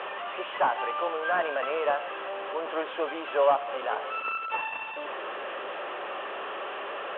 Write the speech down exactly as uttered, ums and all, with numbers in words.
si s'apre come un'anima nera contro il suo viso affilato.